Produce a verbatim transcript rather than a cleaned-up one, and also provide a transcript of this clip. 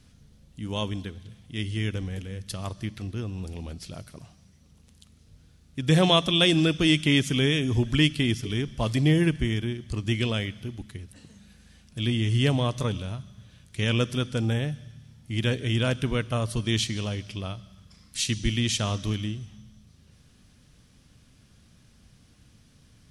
യുവാവിൻ്റെ യഹ്യയുടെ മേലെ ചാർത്തിയിട്ടുണ്ട് എന്ന് നിങ്ങൾ മനസ്സിലാക്കണം. ഇദ്ദേഹം മാത്രമല്ല, ഇന്നിപ്പോൾ ഈ കേസിൽ, ഹുബ്ലി കേസിൽ പതിനേഴ് പേര് പ്രതികളായിട്ട് ബുക്ക് ചെയ്തു. അതിൽ യഹ്യ മാത്രമല്ല, കേരളത്തിലെ തന്നെ ഈര ഈരാറ്റുപേട്ട സ്വദേശികളായിട്ടുള്ള ഷിബിലി, ഷാദുലി,